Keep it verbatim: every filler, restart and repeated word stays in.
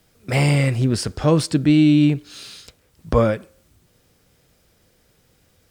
man, he was supposed to be, but